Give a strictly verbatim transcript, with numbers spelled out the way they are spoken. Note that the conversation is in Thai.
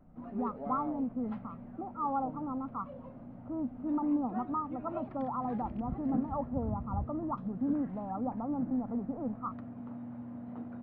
อยากได้เงินคืนค่ะไม่เอาอะไรทั้งนั้นนะคะคือคือมันเหนื่อยมากๆแล้วก็มาเจออะไรแบบนี้คือมันไม่โอเคอะค่ะแล้วก็ไม่อยากอยู่ที่นี่อีกแล้วอยากได้เงินคืนอยากไปอยู่ที่อื่นค่ะ